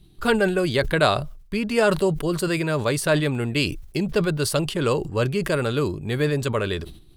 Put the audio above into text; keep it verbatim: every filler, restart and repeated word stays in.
ఖండంలో ఎక్కడా పిటిఆర్తో పోల్చదగిన వైశాల్యం నుండి ఇంత పెద్ద సంఖ్యలో వర్గీకరణలు నివేదించబడలేదు.